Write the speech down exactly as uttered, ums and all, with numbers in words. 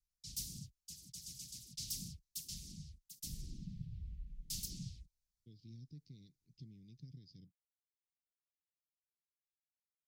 Pues fíjate que, que mi única reserva